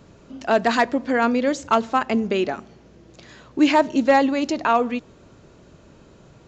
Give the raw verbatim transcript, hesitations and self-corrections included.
uh, the hyperparameters alpha and beta. We have evaluated our